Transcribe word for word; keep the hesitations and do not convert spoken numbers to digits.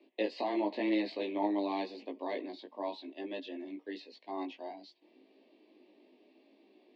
It simultaneously normalizes the brightness across an image and increases contrast.